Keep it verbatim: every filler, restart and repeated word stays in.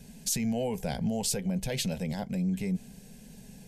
see more of that, more segmentation, I think, happening in